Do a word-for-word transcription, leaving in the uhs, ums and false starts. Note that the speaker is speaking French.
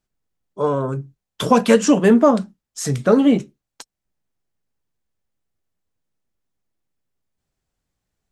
En trois quatre jours, même pas. C'est une dinguerie.